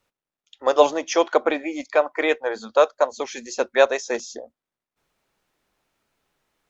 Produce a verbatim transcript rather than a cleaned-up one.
Мы должны четко предвидеть конкретный результат к концу шестьдесят пятой сессии.